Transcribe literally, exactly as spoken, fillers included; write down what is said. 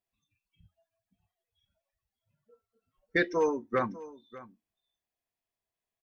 Kettle drum.